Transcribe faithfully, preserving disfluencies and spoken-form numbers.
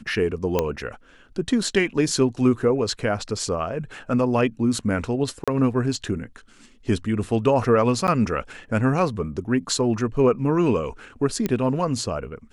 shade of the loggia. The too stately silk lucca was cast aside, and the light loose mantle was thrown over his tunic. His beautiful daughter Alessandra and her husband, the Greek soldier-poet Marullo, were seated on one side of him,